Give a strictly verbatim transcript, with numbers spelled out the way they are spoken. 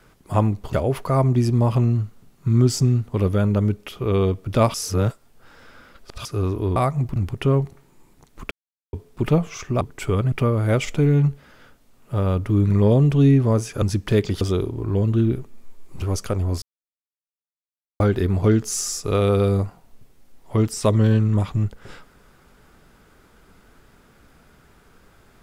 haben Aufgaben, die sie machen müssen oder werden damit äh, bedacht. Äh, Butter, Butter, Butterschlag, Turnitor herstellen, äh, doing Laundry, weiß ich, ansieht täglich, also Laundry, ich weiß gar nicht, was halt eben Holz, äh, Holz sammeln, machen.